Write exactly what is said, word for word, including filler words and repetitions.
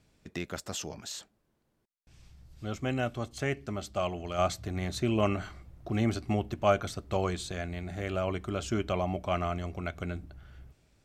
politiikasta Suomessa? No jos mennään tuhatseitsemänsataaluvulle asti, niin silloin kun ihmiset muutti paikasta toiseen, niin heillä oli kyllä syytä olla mukanaan jonkunnäköinen